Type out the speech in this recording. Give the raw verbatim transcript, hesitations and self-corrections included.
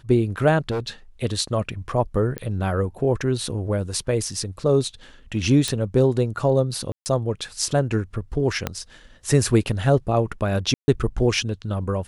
being granted, it is not improper in narrow quarters or where the space is enclosed to use in a building columns of somewhat slender proportions, since we can help out by a duly proportionate number of